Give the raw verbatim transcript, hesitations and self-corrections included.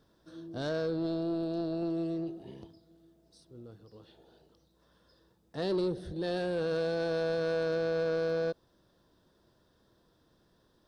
آمين. بسم الله الرحمن الرحيم. ألف لام